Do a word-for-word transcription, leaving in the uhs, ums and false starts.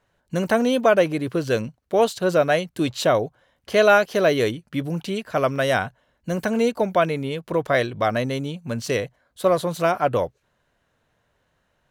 नोंथांनि बादायगिरिफोरजों पस्ट होजानाय ट्वीट्सआव खेला-खेलायै बिबुंथि खालामनाया नोंथांनि कम्पानिनि प्रफाइल बानायनायनि मोनसे सरासनस्रा आदब।